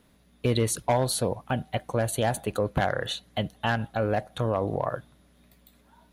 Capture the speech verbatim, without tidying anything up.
It is also an ecclesiastical parish and an electoral ward.